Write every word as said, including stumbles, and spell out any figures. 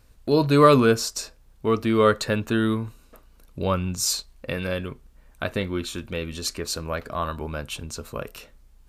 we'll do our list. We'll do our ten through ones, and then I think we should maybe just give some like honorable mentions of like